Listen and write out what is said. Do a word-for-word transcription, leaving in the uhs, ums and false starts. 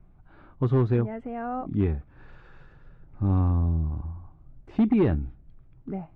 어서 오세요. 안녕하세요. 예. 어, 티비엔. 네.